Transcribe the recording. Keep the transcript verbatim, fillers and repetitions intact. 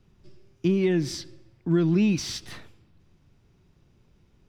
he is released